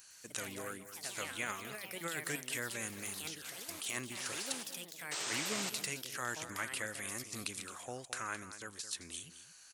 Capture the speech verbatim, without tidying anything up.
Though you're so young, you're a good caravan manager and can be trusted. Are you willing to take charge of my caravans and give your whole time and service to me?